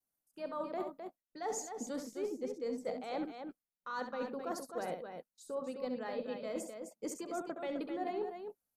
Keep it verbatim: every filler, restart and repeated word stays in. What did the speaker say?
इसके अबाउट है प्लस जो डिस्टेंस है M M R by two का square, so we can write it as इसके अबाउट परपेंडिकुलर है